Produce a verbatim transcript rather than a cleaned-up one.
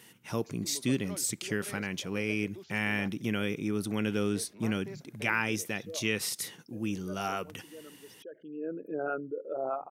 helping students secure financial aid. And, you know, he was one of those, you know, guys that just we loved. Checking in, and uh,